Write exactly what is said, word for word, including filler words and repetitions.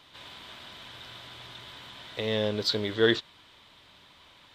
and it's going to be very